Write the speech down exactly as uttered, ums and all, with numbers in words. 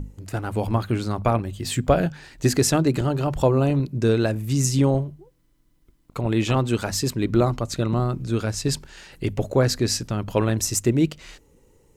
vous devez en avoir marre que je vous en parle, mais qui est super, disent que c'est un des grands, grands problèmes de la vision qu'ont les gens du racisme, les Blancs particulièrement du racisme, et pourquoi est-ce que c'est un problème systémique.